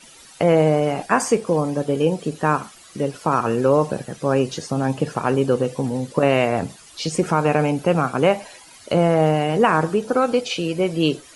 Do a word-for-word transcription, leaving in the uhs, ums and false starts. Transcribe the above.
Ehm, a seconda dell'entità del fallo, perché poi ci sono anche falli dove comunque ci si fa veramente male, ehm, l'arbitro decide di